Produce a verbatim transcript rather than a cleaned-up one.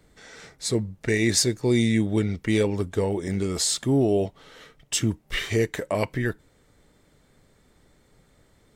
So basically, you wouldn't be able to go into the school to pick up your